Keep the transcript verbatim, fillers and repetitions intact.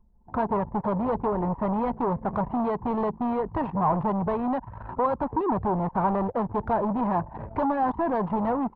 الاقتصادية والإنسانية والثقافية التي تجمع الجانبين وتصميم تونس على الارتقاء بها. كما أشار الجناوي